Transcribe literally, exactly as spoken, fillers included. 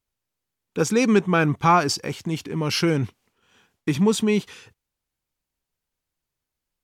Das Leben mit meinem Pa ist echt nicht immer schön. Ich muss mich